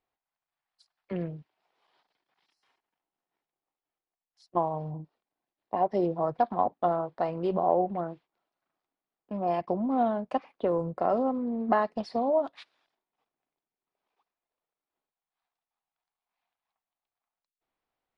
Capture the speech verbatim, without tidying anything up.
Ừm. Ờ, tao thì hồi cấp một ờ, toàn đi bộ mà nhà cũng ờ, cách trường cỡ um, ba cây số á.